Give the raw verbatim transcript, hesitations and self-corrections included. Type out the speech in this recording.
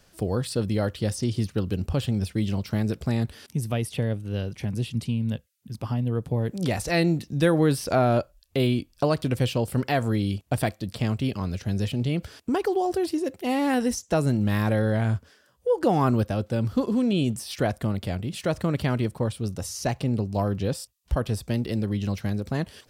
force of the R T S C. He's really been pushing this regional transit plan. He's vice chair of the transition team that is behind the report. Yes, and there was uh, a elected official from every affected county on the transition team. Michael Walters, he said, eh, this doesn't matter. Uh, we'll go on without them. Who, who needs Strathcona County? Strathcona County, of course, was the second largest participant in the regional transit plan.